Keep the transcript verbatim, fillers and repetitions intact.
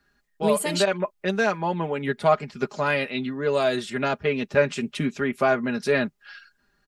Well, in that in that moment when you're talking to the client and you realize you're not paying attention two, three, five minutes in,